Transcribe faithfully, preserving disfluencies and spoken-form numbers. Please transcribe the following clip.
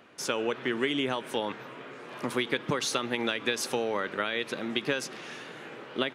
So it would be really helpful if we could push something like this forward, right? And because, like